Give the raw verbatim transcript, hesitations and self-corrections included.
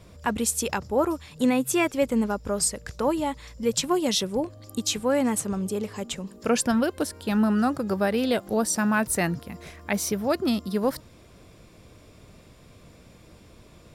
обрести опору и найти ответы на вопросы «Кто я?», «Для чего я живу?» и «Чего я на самом деле хочу?». В прошлом выпуске мы много говорили о самооценке, а сегодня его